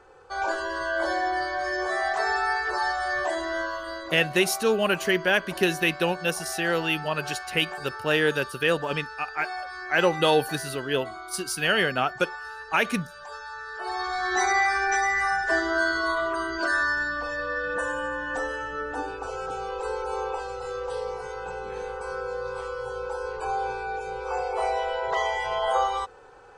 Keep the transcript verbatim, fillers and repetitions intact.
And they still want to trade back because they don't necessarily want to just take the player that's available. I mean, I, I, I don't know if this is a real scenario or not, but I could...